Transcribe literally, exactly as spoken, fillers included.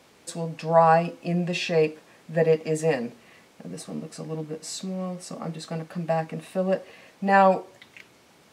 This will dry in the shape that it is in. And this one looks a little bit small, so I'm just going to come back and fill it. Now,